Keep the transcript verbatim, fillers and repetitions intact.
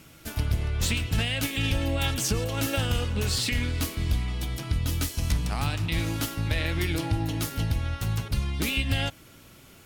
See, Mary Lou, I'm so in love with you. I knew Mary Lou.